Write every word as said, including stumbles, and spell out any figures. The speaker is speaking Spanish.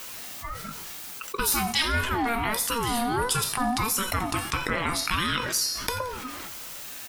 Los antiguos romanos tenían muchos puntos de contacto con los griegos.